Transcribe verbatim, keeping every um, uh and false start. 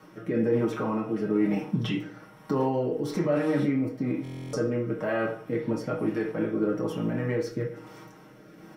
के अंदर ही उसका होना कोई ज़रूरी नहीं जी। तो उसके बारे में अभी मुफ्ती सर ने बताया, एक मसला कुछ देर पहले गुजरा था, उसमें मैंने भी अर्ज़ किया